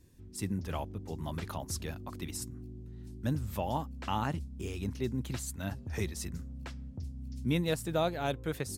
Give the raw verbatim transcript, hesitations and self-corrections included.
siden drapet på den amerikanske aktivisten. Men hva er egentlig den kristne høyresiden? Min gjest i dag er professor